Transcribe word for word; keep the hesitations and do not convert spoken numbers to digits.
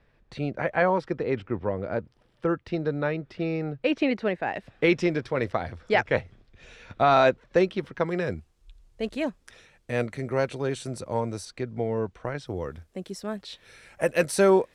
Teen, I, I always get the age group wrong. Uh, thirteen to nineteen? eighteen to twenty-five. eighteen to twenty-five. Yeah. Okay. Uh, thank you for coming in. Thank you. And congratulations on the Skidmore Prize Award. Thank you so much. And, and so